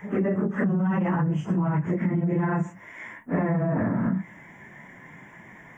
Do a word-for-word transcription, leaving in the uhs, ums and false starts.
Bir de kutkanına gelmiştim artık. Hani biraz ee,